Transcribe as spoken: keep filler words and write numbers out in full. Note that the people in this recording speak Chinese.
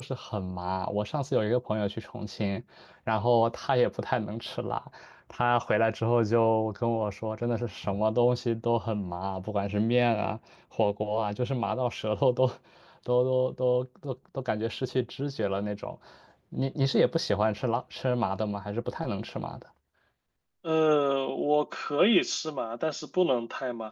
是很麻。我上次有一个朋友去重庆，然后他也不太能吃辣，他回来之后就跟我说，真的是什么东西都很麻，不管是面啊、火锅啊，就是麻到舌头都都都都都都感觉失去知觉了那种。你你是也不喜欢吃辣吃麻的吗？还是不太能吃麻的？呃，我可以吃麻，但是不能太麻。